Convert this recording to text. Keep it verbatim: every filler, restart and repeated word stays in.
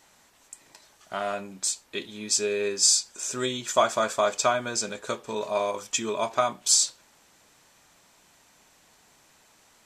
and it uses three five five five timers and a couple of dual op amps.